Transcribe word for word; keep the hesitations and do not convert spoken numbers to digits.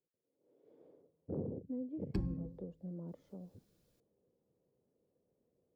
найди фильм воздушный маршал